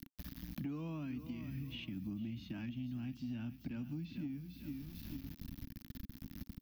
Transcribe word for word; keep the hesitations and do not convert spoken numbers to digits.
Brother, chegou mensagem no WhatsApp pra você.